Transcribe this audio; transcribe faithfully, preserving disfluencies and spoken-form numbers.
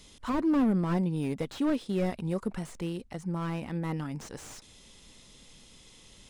Pardon my reminding you that you are here in your capacity as my amanuensis.